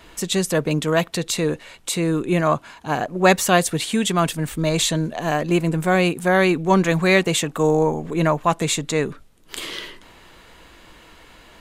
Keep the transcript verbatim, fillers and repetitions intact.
messages. They're being directed to, to you know, uh, websites with huge amount of information, uh, leaving them very, very wondering where they should go, or, you know, what they should do.